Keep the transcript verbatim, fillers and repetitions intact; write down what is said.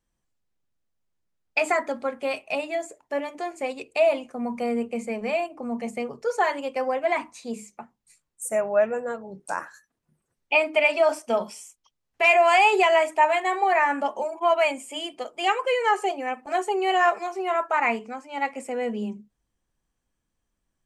Exacto, porque ellos, pero entonces él como que de que se ven, como que se, tú sabes, que, que vuelve la chispa Se vuelven a gustar. entre ellos dos. Pero ella la estaba enamorando un jovencito, digamos que hay una señora, una señora, una señora paradita, una señora que se ve bien.